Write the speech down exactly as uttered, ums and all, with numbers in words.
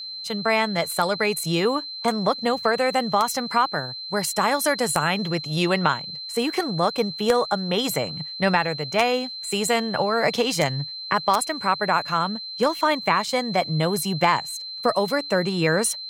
brand that celebrates you? Then look no further than Boston Proper, where styles are designed with you in mind, so you can look and feel amazing, no matter the day, season, or occasion. At boston proper dot com, you'll find fashion that knows you best. For over thirty years,